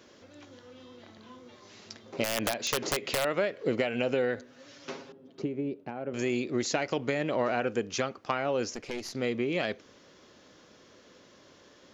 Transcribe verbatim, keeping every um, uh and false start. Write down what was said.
And that should take care of it. We've got another T V out of the recycle bin or out of the junk pile, as the case may be. I